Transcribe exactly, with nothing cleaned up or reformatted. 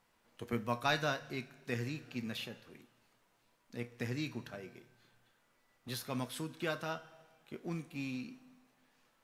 तो फिर बाकायदा एक तहरीक की नशत हुई, एक तहरीक उठाई गई जिसका मकसूद क्या था कि उनकी